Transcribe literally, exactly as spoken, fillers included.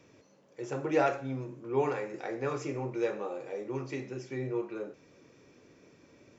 if somebody ask me loan I I never say no to them lah I don't say just say no to them